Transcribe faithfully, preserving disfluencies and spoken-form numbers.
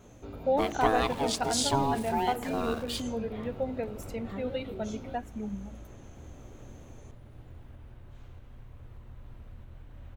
Krohn arbeitet unter anderem an der passiv-logischen Modellierung der Systemtheorie von Niklas Luhmann.